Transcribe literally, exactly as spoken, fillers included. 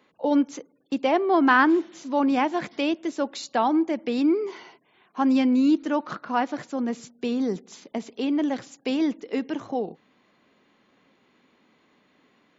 Und in dem Moment, wo ich einfach dort so gestanden bin, hatte ich einen Eindruck, einfach so ein Bild, ein innerliches Bild bekommen.